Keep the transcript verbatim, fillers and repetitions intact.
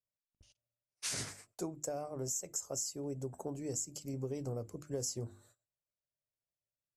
Tôt ou tard, le sex ratio est donc conduit à s'équilibrer dans la population.